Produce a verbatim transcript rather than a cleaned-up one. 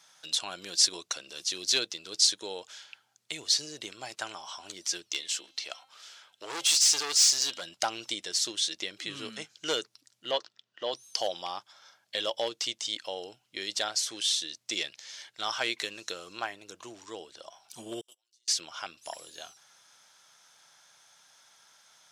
从来没有吃过肯德基，我只有顶多吃过，哎，我甚至连麦当劳好像也只有点薯条。我会去吃都吃日本当地的素食店，譬如说，哎、嗯，乐 Lotto 吗 ？L O T T O 有一家素食店，然后还有一个那个卖那个鹿肉的哦，哦什么汉堡的这样。